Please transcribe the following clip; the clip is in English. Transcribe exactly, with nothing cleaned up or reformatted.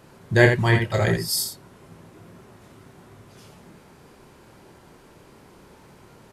that might arise.